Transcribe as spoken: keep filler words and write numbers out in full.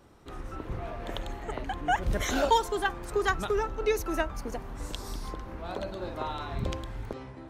Oh scusa, scusa, scusa, oddio scusa, scusa. Guarda dove vai.